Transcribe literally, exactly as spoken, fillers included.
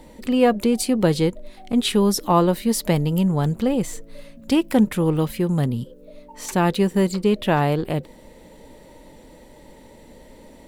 updates your budget and shows all of your spending in one place. Take control of your money. Start your thirty-day trial at